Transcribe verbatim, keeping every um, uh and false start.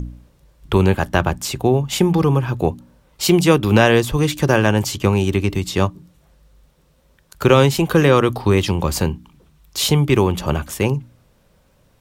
돈을 갖다 바치고 심부름을 하고 심지어 누나를 소개시켜달라는 지경에 이르게 되지요. 그런 싱클레어를 구해준 것은 신비로운 전학생